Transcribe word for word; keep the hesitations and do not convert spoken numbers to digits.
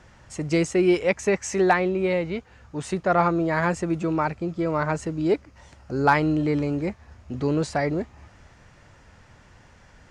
से जैसे ये एक्स एक्सिस लाइन लिए है जी, उसी तरह हम यहाँ से भी जो मार्किंग किए वहाँ से भी एक लाइन ले लेंगे दोनों साइड में।